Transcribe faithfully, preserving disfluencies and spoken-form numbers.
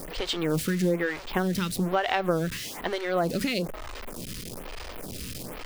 kitchen, your refrigerator, your countertops, whatever. And then you're like, okay,